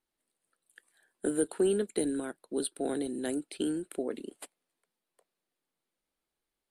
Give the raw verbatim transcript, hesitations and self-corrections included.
The Queen of Denmark was born in nineteen forty.